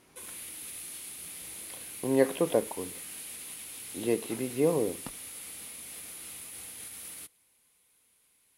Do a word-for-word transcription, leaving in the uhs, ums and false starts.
У меня кто такой? Я тебе делаю.